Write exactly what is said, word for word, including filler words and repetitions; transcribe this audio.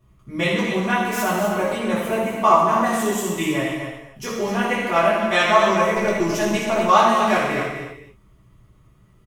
ਮੈਨੂੰ ਉਨ੍ਹਾਂ ਕਿਸਾਨਾਂ ਪ੍ਰਤੀ ਨਫ਼ਰਤ ਦੀ ਭਾਵਨਾ ਮਹਿਸੂਸ ਹੁੰਦੀ ਹੈ ਜੋ ਉਨ੍ਹਾਂ ਦੇ ਕਾਰਨ ਪੈਦਾ ਹੋ ਰਹੇ ਪ੍ਰਦੂਸ਼ਣ ਦੀ ਪਰਵਾਹ ਨਹੀਂ ਕਰਦੇ।